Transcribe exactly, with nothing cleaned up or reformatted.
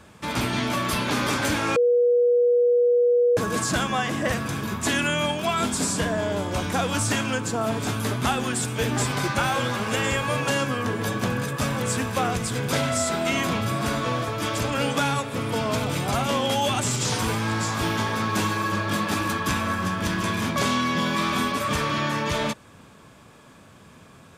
Turn my head, didn't want to stare, like I was hypnotized, but I was fixed without a name or memory. Too far to waste, even talking about before I was strict.